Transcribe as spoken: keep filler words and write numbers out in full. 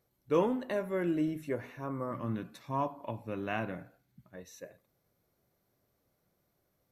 Don't ever leave your hammer on the top of the ladder, I said.